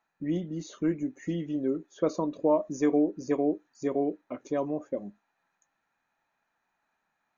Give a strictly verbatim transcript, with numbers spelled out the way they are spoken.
huit BIS rue du Puy Vineux, soixante-trois, zéro zéro zéro à Clermont-Ferrand